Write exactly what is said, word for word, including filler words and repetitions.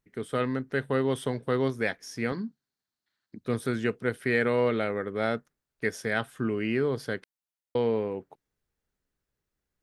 que usualmente juego son juegos de acción. Entonces yo prefiero, la verdad, que sea fluido, o sea, que todo